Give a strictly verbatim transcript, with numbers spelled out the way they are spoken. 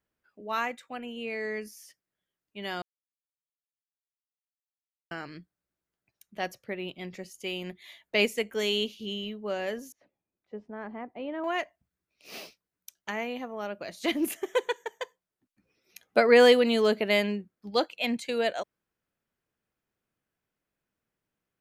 why twenty years? You know, um, that's pretty interesting. Basically, he was just not happy. You know what? I have a lot of questions. But really, when you look at in, look into it,